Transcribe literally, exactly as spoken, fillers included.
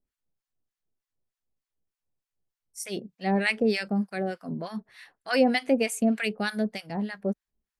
Sí, la verdad que yo concuerdo con vos. Obviamente que siempre y cuando tengas la posibilidad